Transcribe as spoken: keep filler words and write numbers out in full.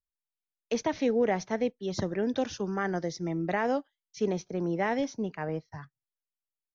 Esta figura está de pie sobre un torso humano desmembrado sin extremidades ni cabeza.